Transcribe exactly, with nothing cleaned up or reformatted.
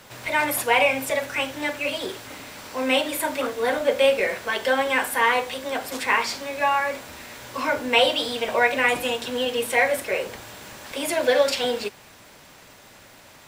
Put on a sweater instead of cranking up your heat. Or maybe something a little bit bigger, like going outside, picking up some trash in your yard, or maybe even organizing a community service group. These are little changes.